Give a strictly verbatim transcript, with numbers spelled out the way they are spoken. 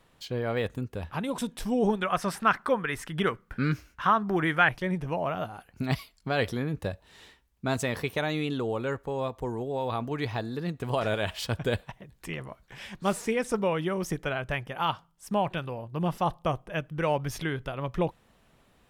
Så jag vet inte. Han är också tvåhundra, alltså snacka om riskgrupp. Mm. Han borde ju verkligen inte vara där. Nej, verkligen inte. Men sen skickar han ju in Lawler på, på Raw och han borde ju heller inte vara där. Så att det... det var... Man ser så bara Joe sitter där och tänker, ah, smart ändå. De har fattat ett bra beslut där. De har plockat